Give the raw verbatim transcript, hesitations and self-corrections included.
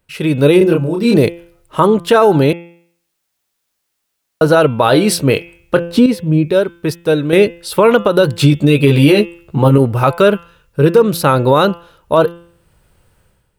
श्री नरेन्द्र मोदी ने हंग्चाओ में दो हज़ार बाईस में पच्चीस मीटर पिस्टल में स्वर्ण पदक जीतने के लिए मनु भाकर, रिदम सांगवान और